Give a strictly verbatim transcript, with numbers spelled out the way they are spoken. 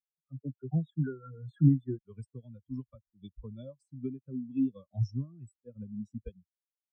un concurrent sous, le, sous les yeux. Le restaurant n'a toujours pas trouvé preneur. S'il venait à ouvrir en juin, espère la municipalité.